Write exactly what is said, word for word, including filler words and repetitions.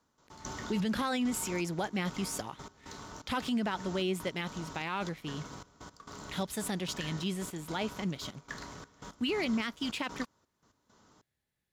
We've been calling this series What Matthew Saw, talking about the ways that Matthew's biography helps us understand Jesus' life and mission. We are in Matthew chapter